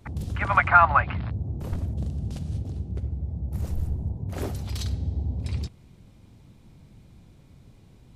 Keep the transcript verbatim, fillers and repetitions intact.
Give him a comm link.